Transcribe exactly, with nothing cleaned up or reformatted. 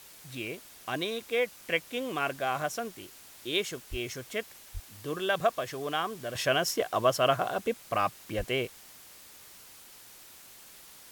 ये अनेके ट्रेक्किङ्ग् मार्गाः सन्ति, येषु केषुचित् दुर्लभपशूनां दर्शनस्य अवसरः अपि प्राप्यते।